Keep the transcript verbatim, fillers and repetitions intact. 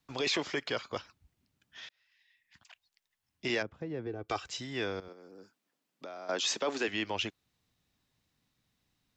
me réchauffe le cœur, quoi. Et après, il y avait la partie, euh, bah, je sais pas, vous aviez mangé